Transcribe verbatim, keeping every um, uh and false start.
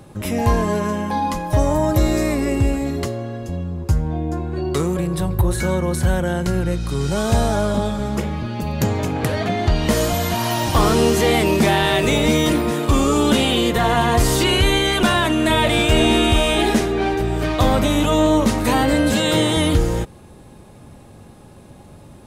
보니 우린 젊고 서로 사랑을 했구나. 언젠가는 우리 다시 만나리. 어디로 가는지